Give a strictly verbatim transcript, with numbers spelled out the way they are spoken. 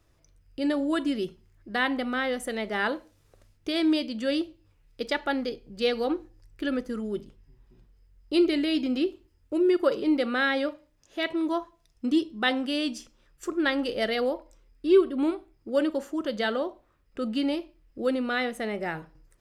ina wodiri darnde maayo Sénégal temeɗɗe joyi e capanɗe jeegom kilométeruuji. Inde leydi ndi ummi ko inde maayo hetngo ndi bangeeji futnange e rewo iwɗi mum woni ko Fuuta Jallo to Guinée woni maayo Sénégal.